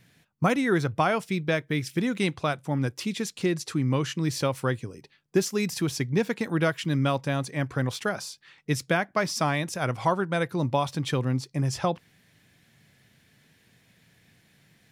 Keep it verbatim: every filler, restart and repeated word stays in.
Mighty Ear is a biofeedback-based video game platform that teaches kids to emotionally self-regulate. This leads to a significant reduction in meltdowns and parental stress. It's backed by science out of Harvard Medical and Boston Children's and has helped